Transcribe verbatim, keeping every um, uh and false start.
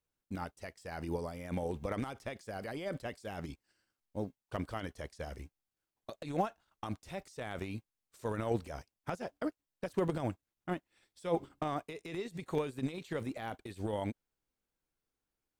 not tech savvy. Well, I am old, but I'm not tech savvy. I am tech savvy. Well, I'm kind of tech savvy. Uh, you know what? I'm tech savvy for an old guy. How's that? All right. That's where we're going. All right. So uh, it, it is because the nature of the app is wrong.